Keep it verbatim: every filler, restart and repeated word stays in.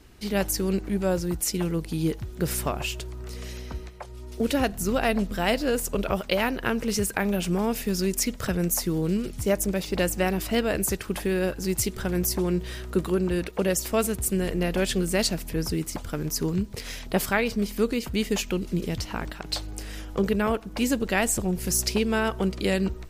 über Suizidologie geforscht. Ute hat so ein breites und auch ehrenamtliches Engagement für Suizidprävention. Sie hat zum Beispiel das Werner-Felber-Institut für Suizidprävention gegründet oder ist Vorsitzende in der Deutschen Gesellschaft für Suizidprävention. Da frage ich mich wirklich, wie viele Stunden ihr Tag hat. Und genau diese Begeisterung fürs Thema und ihren